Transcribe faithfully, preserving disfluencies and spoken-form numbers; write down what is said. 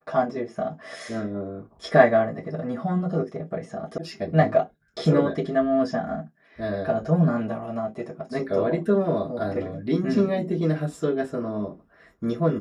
感じるさ、うん、機会があるんだけど、日本の家族ってやっぱりさ、なんか機能的なものじゃん。うん、からどうなんだろうなっていうとか、なんか割ともうあの隣人愛的な発想がその日本